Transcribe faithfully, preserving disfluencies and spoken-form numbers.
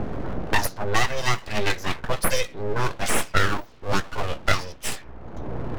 Expunerile prin execuție nu stau la cale aici.